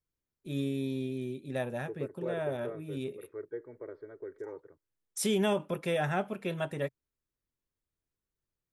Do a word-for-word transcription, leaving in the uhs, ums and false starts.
Y, y la verdad, la Súper fuerte película, entonces, súper uy, fuerte en comparación a cualquier otro. sí, no, porque, ajá, porque el material